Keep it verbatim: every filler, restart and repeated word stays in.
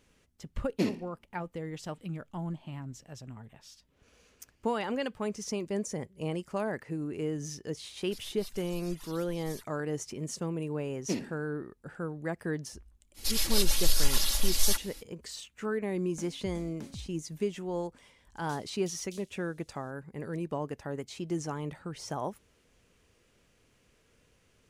to put your work out there yourself in your own hands as an artist? Boy, I'm going to point to Saint Vincent, Annie Clark, who is a shape-shifting, brilliant artist in so many ways. Her her records, each one is different. She's such an extraordinary musician. She's visual. Uh, she has a signature guitar, an Ernie Ball guitar that she designed herself.